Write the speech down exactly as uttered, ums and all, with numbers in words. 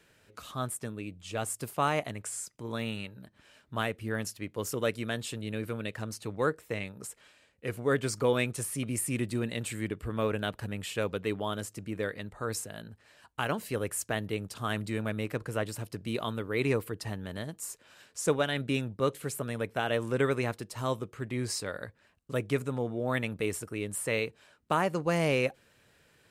constantly justify and explain my appearance to people. So like you mentioned, you know, even when it comes to work things, if we're just going to C B C to do an interview to promote an upcoming show, but they want us to be there in person, I don't feel like spending time doing my makeup because I just have to be on the radio for ten minutes. So when I'm being booked for something like that, I literally have to tell the producer, like give them a warning basically and say, by the way,